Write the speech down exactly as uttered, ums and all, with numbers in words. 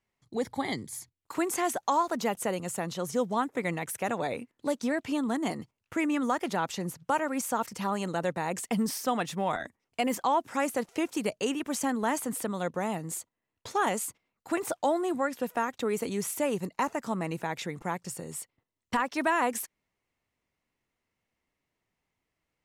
with Quince. Quince has all the jet-setting essentials you'll want for your next getaway, like European linen, premium luggage options, buttery soft Italian leather bags, and so much more. And is all priced at fifty to eighty percent less than similar brands. Plus, Quince only works with factories that use safe and ethical manufacturing practices. Pack your bags